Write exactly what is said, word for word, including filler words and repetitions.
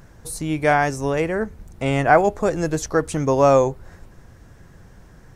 See you guys later, and I will put in the description below